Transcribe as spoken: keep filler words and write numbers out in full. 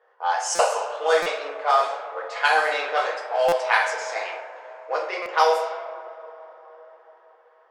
Uh, self-employment income, retirement income, it's all taxed the same. One thing health